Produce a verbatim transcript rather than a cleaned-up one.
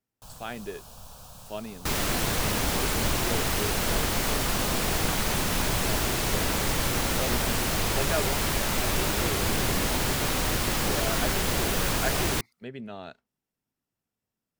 find it funny and like that one. Yeah, I think actually maybe not.